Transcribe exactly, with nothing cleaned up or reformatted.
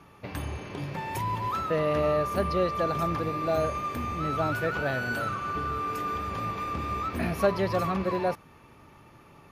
ते सज्जे अल्हम्दुलिल्लाह निज़ाम फिट रहे वेंदो। सज्जे अल्हम्दुलिल्लाह